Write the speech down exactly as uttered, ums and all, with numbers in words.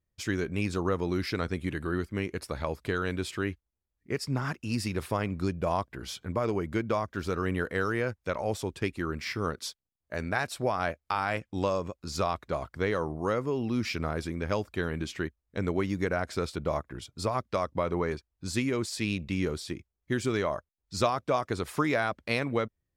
industry that needs a revolution, I think you'd agree with me, it's the healthcare industry. It's not easy to find good doctors. And by the way, good doctors that are in your area that also take your insurance. And that's why I love ZocDoc. They are revolutionizing the healthcare industry and the way you get access to doctors. ZocDoc, by the way, is Z O C D O C. Here's who they are. ZocDoc is a free app and web